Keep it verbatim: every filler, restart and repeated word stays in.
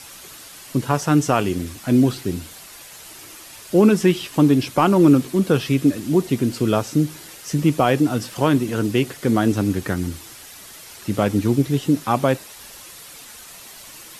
und Hassan Salim, ein Muslim. Ohne sich von den Spannungen und Unterschieden entmutigen zu lassen, sind die beiden als Freunde ihren Weg gemeinsam gegangen. Die beiden Jugendlichen arbeiten